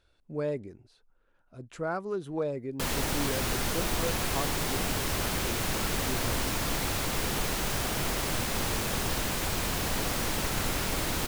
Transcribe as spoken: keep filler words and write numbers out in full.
Wagons. A traveler's wagon should be as the simplest possible.